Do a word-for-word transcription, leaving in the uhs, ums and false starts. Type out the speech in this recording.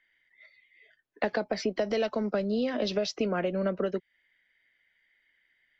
La capacitat de la companyia es va estimar en una producció anual de cinc milions de discos.